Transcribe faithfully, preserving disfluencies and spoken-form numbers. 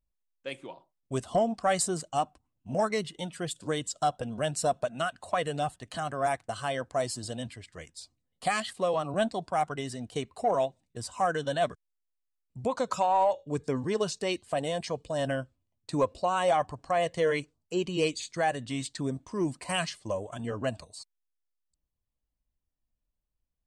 Thank you all. With home prices up, mortgage interest rates up, and rents up, but not quite enough to counteract the higher prices and interest rates, cash flow on rental properties in Cape Coral is harder than ever. Book a call with the Real Estate Financial Planner to apply our proprietary eighty-eight strategies to improve cash flow on your rentals.